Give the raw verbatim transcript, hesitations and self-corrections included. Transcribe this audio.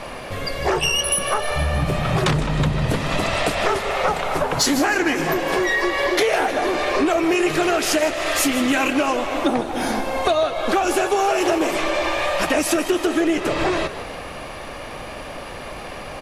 Si fermi! Chi è? Non mi riconosce, signor No? Cosa vuole da me? Adesso è tutto finito!